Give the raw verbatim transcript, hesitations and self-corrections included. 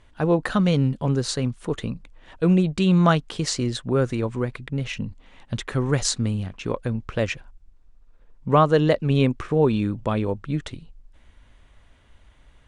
I will come in on the same footing, only deem my kisses worthy of recognition, and caress me at your own pleasure. Rather let me implore you by your beauty.